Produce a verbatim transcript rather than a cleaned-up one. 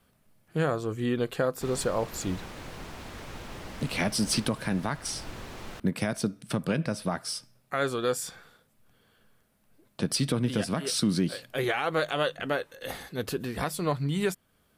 Ja, so wie eine Kerze das ja auch zieht. Eine Kerze zieht doch kein Wachs. Eine Kerze verbrennt das Wachs. Also das... Der zieht doch nicht ja, das Wachs ja, zu sich. Ja, aber, aber, aber natürlich hast du noch nie